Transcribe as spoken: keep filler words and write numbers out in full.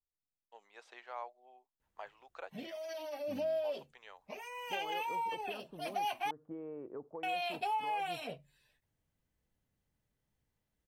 economia seja algo mais lucrativo. Qual a sua opinião? Bom, eu, eu, eu penso muito porque eu conheço os prós.